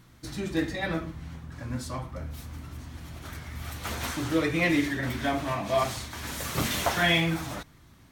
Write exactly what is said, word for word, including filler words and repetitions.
Tuesday tandem and this soft bed. This is really handy if you're going to be jumping on a bus, train,